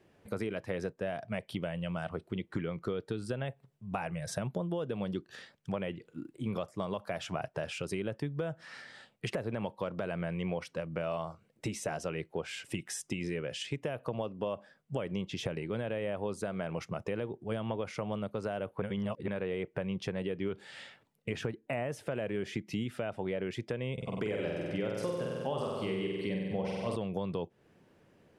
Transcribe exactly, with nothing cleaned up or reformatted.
Az élethelyzete megkívánja már, hogy mondjuk külön költözzenek bármilyen szempontból, de mondjuk van egy ingatlan lakásváltás az életükbe, és lehet, hogy nem akar belemenni most ebbe a tíz százalékos fix tíz éves hitelkamatba, vagy nincs is elég önereje hozzá, mert most már tényleg olyan magasan vannak az árak, hogy önereje éppen nincsen egyedül, és hogy ez felerősíti, fel fogja erősíteni a bérleti piacot, tehát az, aki egyébként most azon gondol,